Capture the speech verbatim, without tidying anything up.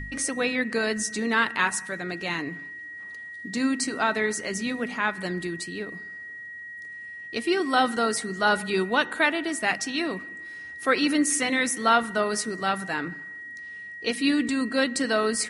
takes away your goods, do not ask for them again. Do to others as you would have them do to you. If you love those who love you, what credit is that to you? For even sinners love those who love them. If you do good to those